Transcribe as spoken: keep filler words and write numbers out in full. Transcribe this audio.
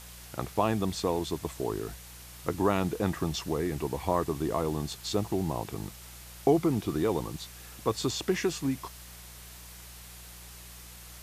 and find themselves at the foyer, a grand entranceway into the heart of the island's central mountain, open to the elements, but suspiciously